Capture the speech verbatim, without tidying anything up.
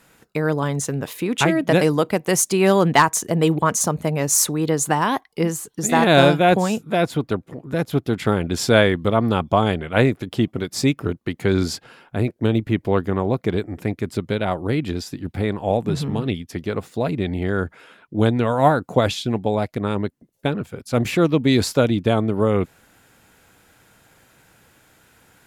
airlines in the future I, that, that they look at this deal and that's and they want something as sweet as that? Is is that yeah, the that's, point? That's what they're that's what they're trying to say, but I'm not buying it. I think they're keeping it secret because I think many people are going to look at it and think it's a bit outrageous that you're paying all this mm-hmm. money to get a flight in here when there are questionable economic benefits. I'm sure there'll be a study down the road